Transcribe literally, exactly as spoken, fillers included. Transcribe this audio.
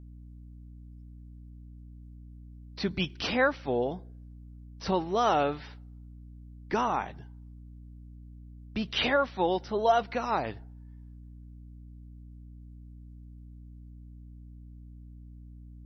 to be careful to love God. Be careful to love God.